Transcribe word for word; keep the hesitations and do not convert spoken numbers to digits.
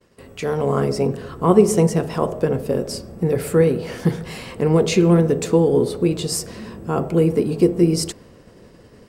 Journalizing, all these things have health benefits and they're free. And once you learn the tools, we just uh, believe that you get these